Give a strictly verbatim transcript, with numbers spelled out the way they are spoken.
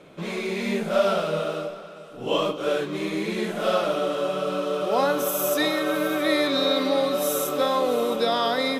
وبنيها والسر المستودع